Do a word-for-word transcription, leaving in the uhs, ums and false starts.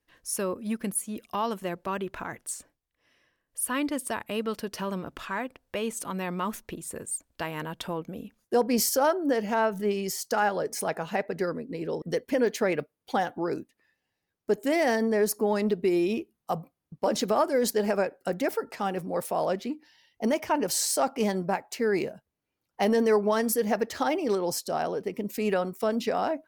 so you can see all of their body parts. Scientists are able to tell them apart based on their mouthpieces, Diana told me. There'll be some that have these stylets, like a hypodermic needle, that penetrate a plant root. But then there's going to be a bunch of others that have a, a different kind of morphology, and they kind of suck in bacteria. And then there are ones that have a tiny little stylet that can feed on fungi,